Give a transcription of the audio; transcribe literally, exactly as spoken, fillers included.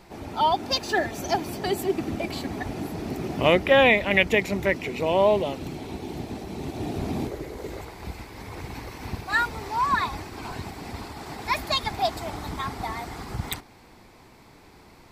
All pictures. It was supposed to be pictures. Okay, I'm going to take some pictures. Hold on. Mom, come on. Let's take a picture when I'm done.